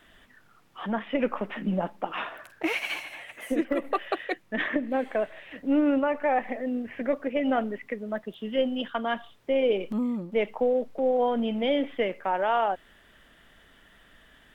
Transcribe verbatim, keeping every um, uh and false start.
話せることになった。なんか、うん、なんかすごく変なんですけど、なんか自然に話して、うん、で高校にねん生から